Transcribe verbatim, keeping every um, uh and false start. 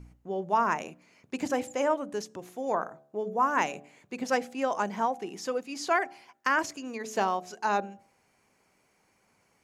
Well, why? Because I failed at this before. Well, why? Because I feel unhealthy. So if you start asking yourselves, um,